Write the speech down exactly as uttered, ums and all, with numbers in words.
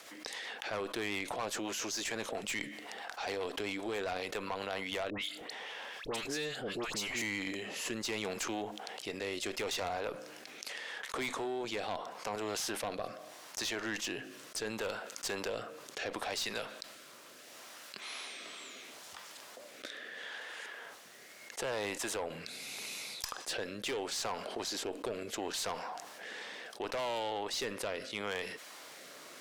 还有对于跨出舒适圈的恐惧，还有对于未来的茫然与压力。总之，很多情绪瞬间涌出，眼泪就掉下来了。哭一哭也好，当作释放吧。这些日子真的真的太不开心了。在这种成就上，或是说工作上，我到现在因为